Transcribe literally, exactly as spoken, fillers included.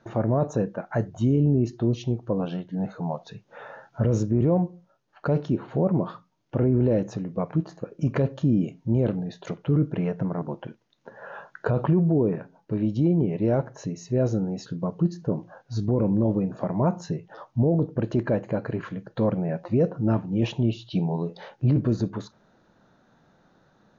Информация – это отдельный источник положительных эмоций. Разберем, в каких формах проявляется любопытство и какие нервные структуры при этом работают. Как любое поведение, реакции, связанные с любопытством, сбором новой информации, могут протекать как рефлекторный ответ на внешние стимулы, либо запускать